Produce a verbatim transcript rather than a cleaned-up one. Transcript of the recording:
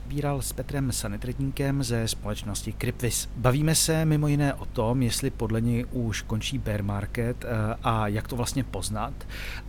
Bíral s Petrem Sanitredníkem ze společnosti Crypvis. Bavíme se mimo jiné o tom, jestli podle něj už končí bear market a jak to vlastně poznat.